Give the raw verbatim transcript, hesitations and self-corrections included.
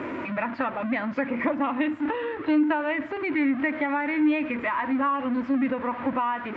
Imbracciata, non so che cosa avesse pensato, e sono i tedeschi a chiamare i miei che arrivarono subito preoccupati.